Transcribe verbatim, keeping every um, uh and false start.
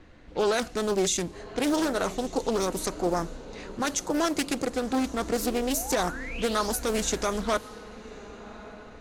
Олег Данилишин. Три голи на рахунку Олега Русакова. Матч команд, які претендують на призові місця. Динамо Ставище та Ангар